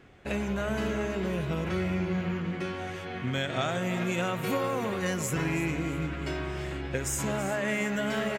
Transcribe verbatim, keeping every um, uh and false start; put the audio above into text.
עיניי אלה הרים, מאין יבוא עזרי, אשא עיניי